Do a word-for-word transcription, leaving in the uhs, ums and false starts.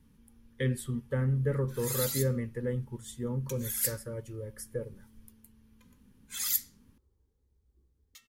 El sultán derrotó rápidamente la incursión con escasa ayuda externa.